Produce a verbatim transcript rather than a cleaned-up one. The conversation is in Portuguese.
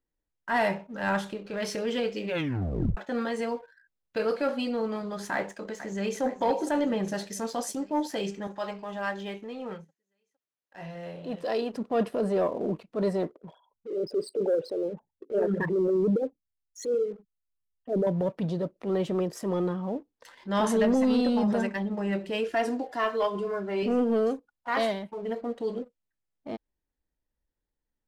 É, eu acho que, que vai ser o jeito. E- Mas eu, pelo que eu vi no, no, no site que eu pesquisei, são poucos alimentos. Acho que são só cinco ou seis que não podem congelar de jeito nenhum. E É, aí tu pode fazer, ó, o que, por exemplo, eu não sei se tu gosta, né? É a hum, carne moída, sim. É uma boa pedida pro planejamento semanal. Nossa, Carne deve ser muito bom fazer moída. carne moída, porque aí faz um bocado logo de uma vez. Uhum. Tá? É. Combina com tudo.